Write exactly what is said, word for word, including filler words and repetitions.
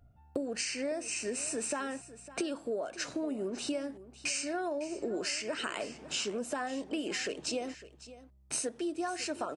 五池十四三，地火冲云天，石龙五十海，群山立水间。此壁雕是仿